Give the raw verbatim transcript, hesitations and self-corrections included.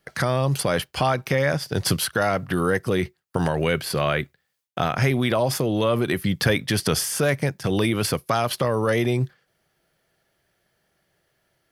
com slash podcast and subscribe directly from our website. Uh, hey, we'd also love it if you take just a second to leave us a five-star rating